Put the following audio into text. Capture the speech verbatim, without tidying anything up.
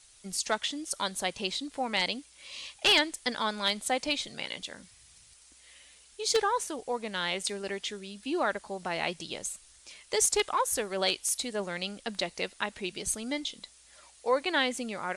instructions on citation formatting, and an online citation manager. You should also organize your literature review article by ideas. This tip also relates to the learning objective I previously mentioned. Organizing your